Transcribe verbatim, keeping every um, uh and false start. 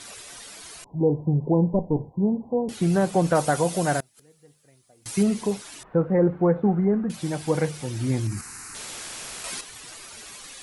y el cincuenta por ciento. China contraatacó con aranceles del treinta y cinco por ciento. Entonces él fue subiendo y China fue respondiendo.